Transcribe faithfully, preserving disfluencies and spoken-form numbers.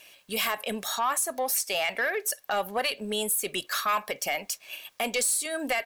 You have impossible standards of what it means to be competent and assume that